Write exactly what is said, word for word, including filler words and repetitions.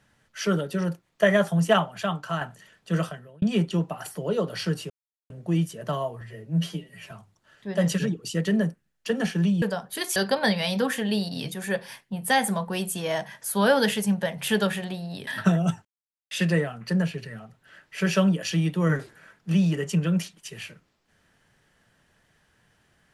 是的，就是大家从下往上看，就是很容易就把所有的事情归结到人品上，但对。其实有些真的真的是利益。是的，其实几个根本的原因都是利益，就是你再怎么归结，所有的事情本质都是利益。是这样，真的是这样的。师生也是一对儿利益的竞争体，其实。